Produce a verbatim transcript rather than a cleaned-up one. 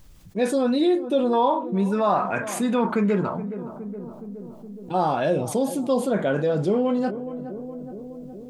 え、そのにリットルの水は、あ水道を汲んでるの？ああ、いやでもそうするとおそらくあれでは常温になって、